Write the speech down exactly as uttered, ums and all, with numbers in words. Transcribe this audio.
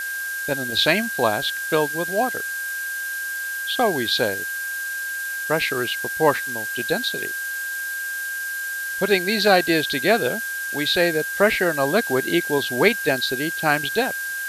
than in the same flask filled with water. So we say, pressure is proportional to density. Putting these ideas together, we say that pressure in a liquid equals weight density times depth.